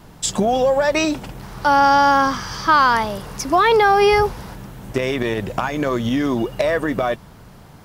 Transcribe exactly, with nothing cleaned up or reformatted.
School already? Uh, hi. Do I know you? David, I know you. Everybody